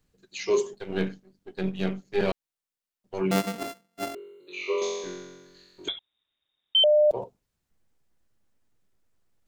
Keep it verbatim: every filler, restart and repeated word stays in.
des choses que tu aimerais, que tu aimes bien faire dans le livre, des choses que